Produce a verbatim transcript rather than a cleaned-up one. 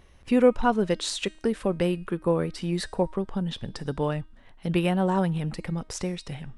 Fyodor Pavlovitch strictly forbade Grigori to use corporal punishment to the boy, and began allowing him to come upstairs to him.